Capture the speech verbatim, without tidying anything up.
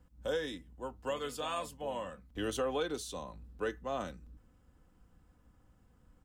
Hey, we're Brothers Osborne. Here's our latest song, Break Mine.